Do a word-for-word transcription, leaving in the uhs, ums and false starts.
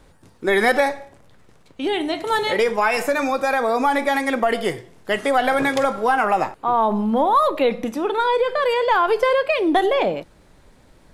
എഴുന്നേറ്റേ എടി വയസ്സിന് മൂത്തവരെ ബഹുമാനിക്കാണെങ്കിലും പഠിക്ക്. കെട്ടി വല്ലവനും കൂടെ പോവാനുള്ളതാ. അമ്മോ കെട്ടിച്ചു വിടുന്ന കാര്യമൊക്കെ അറിയാലോ. ആ വിചാരമൊക്കെ ഉണ്ടല്ലേ.